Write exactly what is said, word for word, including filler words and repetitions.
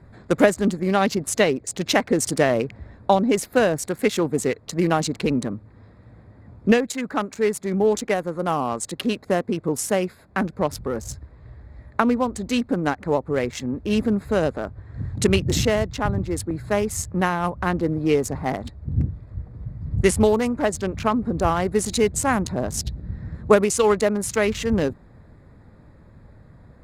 the President of the United States, to Chequers today on his first official visit to the United Kingdom. No two countries do more together than ours to keep their people safe and prosperous. And we want to deepen that cooperation even further to meet the shared challenges we face now and in the years ahead. This morning, President Trump and I visited Sandhurst, where we saw a demonstration of